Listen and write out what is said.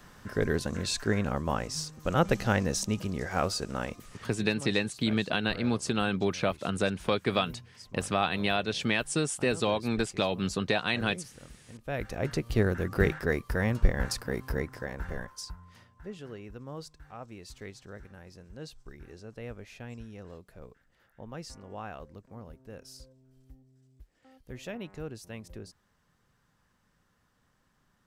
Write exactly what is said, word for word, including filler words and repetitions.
Critters on your screen are mice, but not the kind that sneak in your house at night. Präsident Zelensky mit einer emotionalen Botschaft an sein Volk gewandt. Es war ein Jahr des Schmerzes, der Sorgen, des Glaubens und der Einheit. In fact, I took care of their great-great-grandparents' great-great-grandparents. Visually, the most obvious traits to recognize in this breed is that they have a shiny yellow coat, while mice in the wild look more like this. Their shiny coat is thanks to a